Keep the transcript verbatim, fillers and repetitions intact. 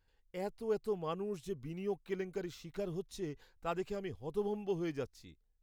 এত এত মানুষ যে বিনিয়োগ কেলেঙ্কারির শিকার হচ্ছে তা দেখে আমি হতভম্ব হয়ে যাচ্ছি।